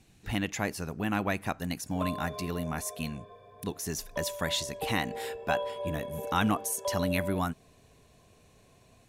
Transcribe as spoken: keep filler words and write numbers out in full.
penetrate so that when I wake up the next morning, ideally my skin looks as, as fresh as it can. But, you know, I'm not telling everyone